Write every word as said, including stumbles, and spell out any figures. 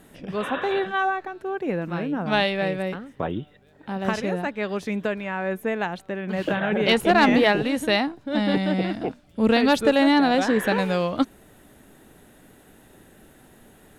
Gozate girena da kantu hori edo bai, da? Bai, bai, bai. Bai. Jarri ezakegu sintonia bezala astelenetan hori. Ez eran bi aldiz, eh? eh urrengo astelenean alaxe izanen dugu.